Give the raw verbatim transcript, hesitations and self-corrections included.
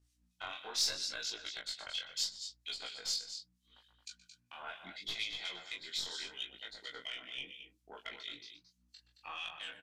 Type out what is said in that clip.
um, or sensitiveness with text projects, just like this. Uh, we can change how things are sorted in text, whether by name or by date. Uh, and